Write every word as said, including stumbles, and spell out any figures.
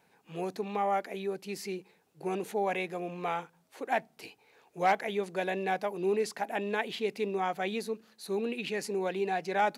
mootummaa waaqayyootiis gonfoo wareegamummaa fudhatte. Waaqayyoof galannaa ta'u nuunis kadhannaa isheetiin nu haa fayyisu. Suuqni ishees nu waliin haa jiraatu.